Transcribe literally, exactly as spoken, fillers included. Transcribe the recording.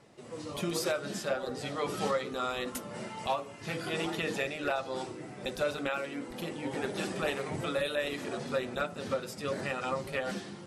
two seven seven, zero four eight nine. I'll take any kids, any level. It doesn't matter. You can, you could have just played a ukulele. You could have played nothing but a steel pan. I don't care.